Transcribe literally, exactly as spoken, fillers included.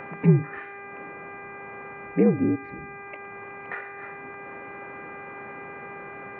Билл Гейтс.